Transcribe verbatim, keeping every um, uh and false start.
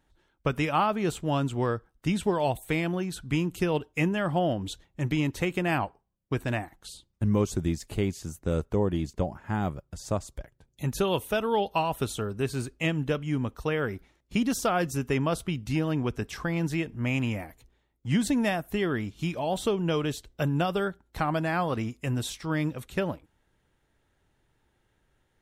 But the obvious ones were, these were all families being killed in their homes and being taken out with an axe. In most of these cases, the authorities don't have a suspect. Until a federal officer, this is M W McClary, he decides that they must be dealing with a transient maniac. Using that theory, he also noticed another commonality in the string of killing.